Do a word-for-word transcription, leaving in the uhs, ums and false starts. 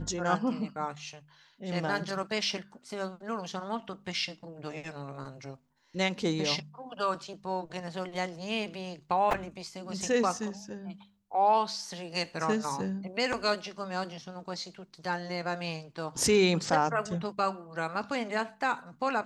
tiene pesce. Cioè, mangiano pesce, loro usano molto il pesce crudo, io non lo mangio. Neanche io. Pesce crudo, tipo, che ne so, gli allievi, polipi, queste cose sì, qua, sì, sì. ostriche, però sì, no. Sì. È vero che oggi come oggi sono quasi tutti da allevamento. Sì, ho sempre infatti. avuto paura, ma poi in realtà un po' la